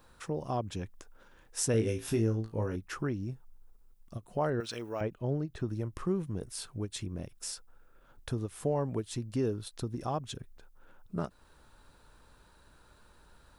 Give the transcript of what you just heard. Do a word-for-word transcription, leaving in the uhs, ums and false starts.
natural object, say a field or a tree, acquires a right only to the improvements which he makes, to the form which he gives to the object, not